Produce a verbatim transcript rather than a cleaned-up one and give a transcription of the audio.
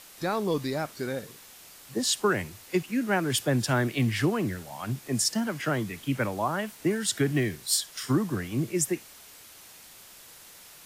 Download the app today. This spring, if you'd rather spend time enjoying your lawn instead of trying to keep it alive, there's good news. TruGreen is the